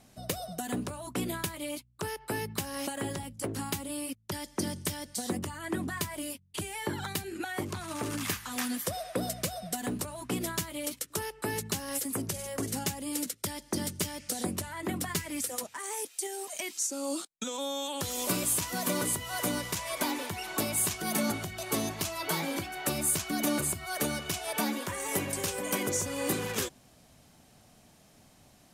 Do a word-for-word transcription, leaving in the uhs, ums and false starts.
but I'm broken hearted. Cry, cry, cry, but I like to party. Touch, touch, touch, but I got nobody here on my own. I wanna f but I'm broken hearted. Cry, cry, cry, since the day we parted. Touch, touch, touch, but I got nobody, so I do it so low.